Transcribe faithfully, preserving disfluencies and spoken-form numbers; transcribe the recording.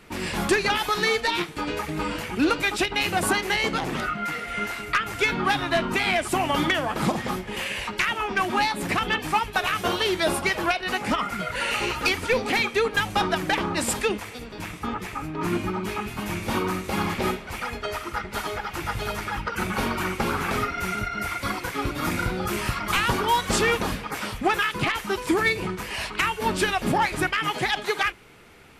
Do y'all believe that? Look at your neighbor, say, neighbor, I'm getting ready to dance on a miracle. I don't know where it's coming from, but I believe it's getting ready to come. If you can't do nothing but the Baptist scoop, I want you, when I count to three, I want you to praise him. I don't care if you got